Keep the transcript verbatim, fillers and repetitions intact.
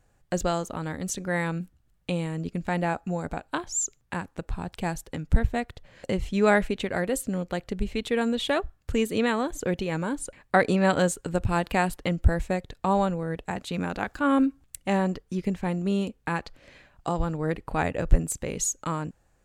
as well as on our Instagram. And you can find out more about us at the podcast Imperfect. If you are a featured artist and would like to be featured on the show, please email us or D M us. Our email is thepodcastimperfect, all one word, at gmail dot com. And you can find me at all one word, Quiet Open Space on